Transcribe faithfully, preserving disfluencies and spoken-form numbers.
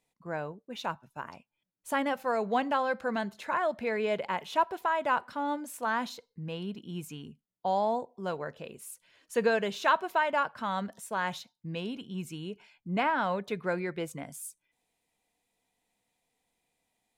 grow with Shopify. Sign up for a one dollar per month trial period at shopify.com slash made easy, all lowercase. So go to shopify.com slash made easy now to grow your business.